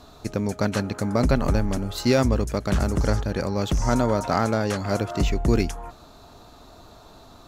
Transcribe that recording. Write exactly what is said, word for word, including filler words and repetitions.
ditemukan dan dikembangkan oleh manusia merupakan anugerah dari Allah Subhanahu wa Ta'ala yang harus disyukuri.